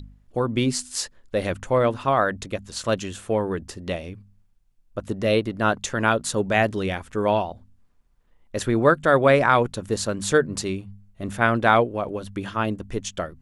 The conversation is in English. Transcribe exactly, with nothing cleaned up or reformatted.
Poor beasts, they have toiled hard to get the sledges forward today. But the day did not turn out so badly after all. As we worked our way out of this uncertainty and found out what was behind the pitch dark